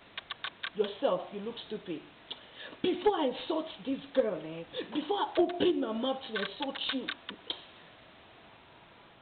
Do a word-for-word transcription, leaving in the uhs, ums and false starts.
yourself, you look stupid. Before I insult this girl, eh, before I open my mouth to insult you,